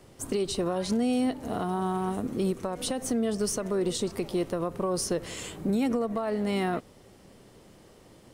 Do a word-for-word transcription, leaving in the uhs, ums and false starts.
Встречи важны, и пообщаться между собой, решить какие-то вопросы не глобальные.